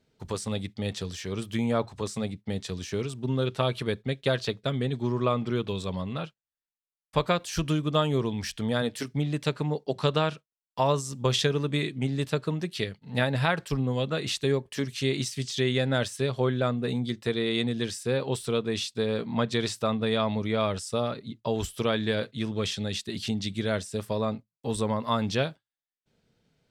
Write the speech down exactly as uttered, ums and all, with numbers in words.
Kupası'na gitmeye çalışıyoruz. Dünya Kupası'na gitmeye çalışıyoruz. Bunları takip etmek gerçekten beni gururlandırıyordu o zamanlar. Fakat şu duygudan yorulmuştum. Yani Türk milli takımı o kadar az başarılı bir milli takımdı ki. Yani her turnuvada işte yok Türkiye İsviçre'yi yenerse, Hollanda İngiltere'ye yenilirse, o sırada işte Macaristan'da yağmur yağarsa, Avustralya yılbaşına işte ikinci girerse falan, o zaman anca